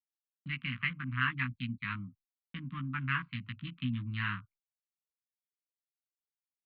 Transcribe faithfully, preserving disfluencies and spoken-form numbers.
ได้แก้ไขปัญหาอย่างจริงจังเช่นทวนปัญหาเศรษฐกิจที่ยุ่งยาก